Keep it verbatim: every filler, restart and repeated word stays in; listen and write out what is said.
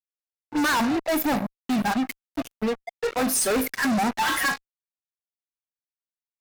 Mam oedd hwn ifanc, oesoedd canol a